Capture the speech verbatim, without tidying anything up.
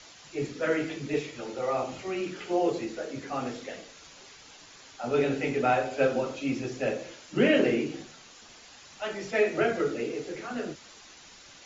is very conditional. There are three clauses that you can't escape. And we're going to think about uh, what Jesus said. Really, I can say it reverently, it's a kind of